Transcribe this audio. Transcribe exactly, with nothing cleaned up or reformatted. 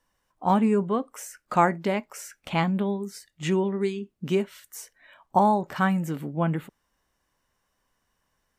Audiobooks, card decks, candles, jewelry, gifts, all kinds of wonderful